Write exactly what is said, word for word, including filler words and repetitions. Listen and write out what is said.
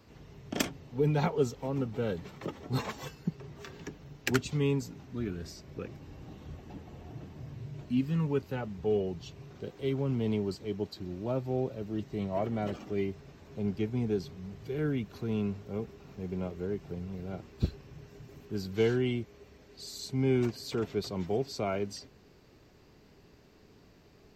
when that was on the bed. Which means, look at this, like, even with that bulge, the A one Mini was able to level everything automatically and give me this very clean, oh, maybe not very clean, look at that. This very smooth surface on both sides.